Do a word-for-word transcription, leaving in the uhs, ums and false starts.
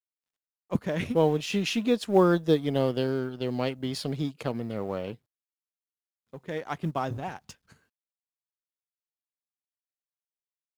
Okay. Well, when she she gets word that, you know, there there might be some heat coming their way. Okay, I can buy that.